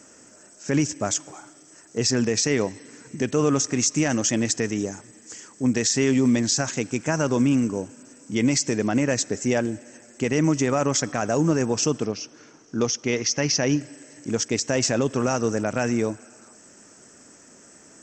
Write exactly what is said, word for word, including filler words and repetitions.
Feliz Pascua es el deseo de todos los cristianos en este día, un deseo y un mensaje que cada domingo, y en este de manera especial, queremos llevaros a cada uno de vosotros, los que estáis ahí y los que estáis al otro lado de la radio,